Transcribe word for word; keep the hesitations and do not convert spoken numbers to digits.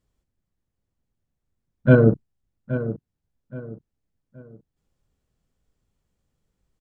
Evet, evet, evet, evet.